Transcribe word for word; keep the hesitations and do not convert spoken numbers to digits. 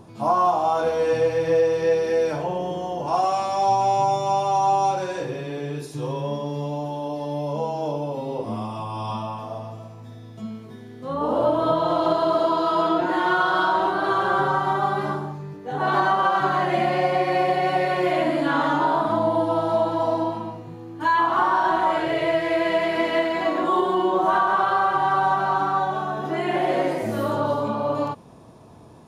Hare Ho, Hare Soha. Om Namah Hare Namo. Hare Ho, Hare Soha.